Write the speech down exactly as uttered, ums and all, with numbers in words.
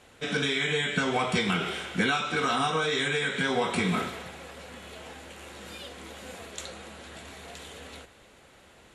ഏഴ് എട്ട് വാക്യങ്ങൾ, ഗലാത്യർ ആറ് ഏഴ് എട്ട് വാക്യങ്ങൾ.